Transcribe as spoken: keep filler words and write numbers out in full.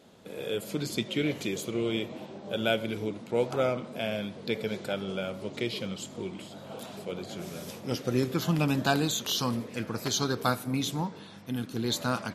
Uh, food security through a livelihood program and technical uh, vocational schools for the children. Los proyectos fundamentales son el proceso de paz mismo, en el que le está